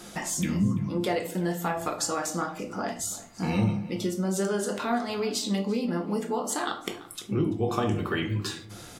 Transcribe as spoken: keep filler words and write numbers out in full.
Ooh. And get it from the Firefox O S marketplace. Mm. Because Mozilla's apparently reached an agreement with WhatsApp. Ooh, what kind of agreement?